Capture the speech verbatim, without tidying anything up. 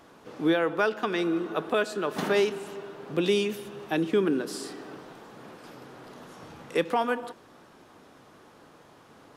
We are welcoming a person of faith, belief, and humanness. A prominent